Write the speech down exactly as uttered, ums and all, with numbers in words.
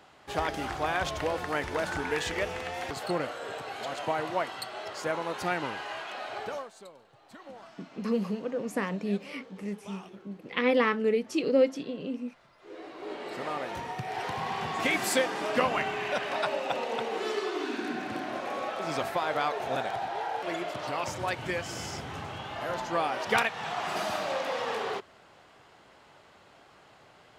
Hockey class, twelfth ranked Western Michigan. Is put it. Watched by White. Seven on the timer. Delaso. Two more. Bóng bóng bất động sản thì, thì, thì ai làm người đấy chịu thôi chị. Keeps it going. This is a five-out clinic. Leads just like this. Harris drives. Got it.